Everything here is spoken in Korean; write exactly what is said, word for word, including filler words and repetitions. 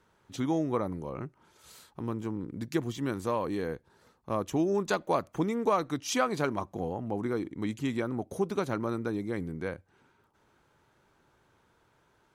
즐거운 거라는 걸 한번 좀 느껴보시면서, 예, 아, 좋은 짝과 본인과 그 취향이 잘 맞고, 뭐 우리가 뭐 이렇게 얘기하는 뭐 코드가 잘 맞는다는 얘기가 있는데,